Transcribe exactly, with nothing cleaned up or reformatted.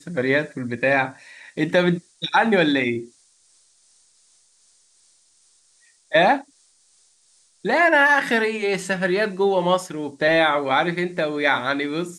السفريات والبتاع. انت بتزعلني ولا ايه؟ اه. لا انا اخري السفريات جوه مصر وبتاع وعارف انت، ويعني بص